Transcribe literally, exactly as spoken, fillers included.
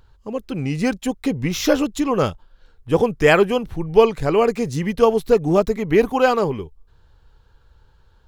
আমার তো নিজের চোখকে বিশ্বাস হচ্ছিল না যখন তেরো জন ফুটবল খেলোয়াড়কে জীবিত অবস্থায় গুহা থেকে বের করে আনা হল!